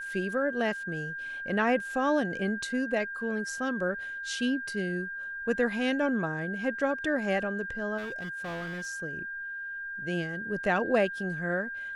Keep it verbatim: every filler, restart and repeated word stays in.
fever had left me, and I had fallen into that cooling slumber, she, too, with her hand on mine, had dropped her head on the pillow and fallen asleep. Then, without waking her,